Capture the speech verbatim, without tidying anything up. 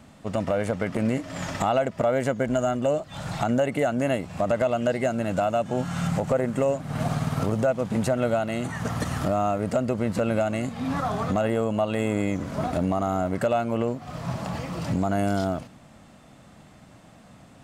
ప్రభుత్వం ప్రవేశపెట్టింది. ఆల్రెడీ ప్రవేశపెట్టిన దాంట్లో అందరికీ అందినాయి, పథకాలు అందరికీ అందినాయి. దాదాపు ఒకరింట్లో వృద్ధాప్య పింఛన్లు కానీ, వితంతు పింఛన్లు కానీ, మరియు మళ్ళీ మన వికలాంగులు, మన